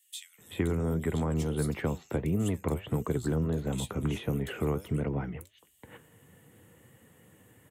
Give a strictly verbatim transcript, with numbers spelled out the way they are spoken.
Северную Германию замечал старинный, прочно укрепленный замок, обнесенный широкими рвами.